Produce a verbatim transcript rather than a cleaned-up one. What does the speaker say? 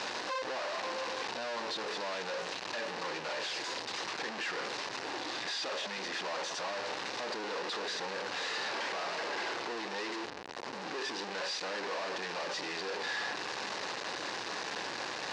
Right, now on to a fly that everybody knows, pink shrimp. It's such an easy fly to tie. I'll do a little twist on it, but all you need, this isn't necessary, but I do like to use it.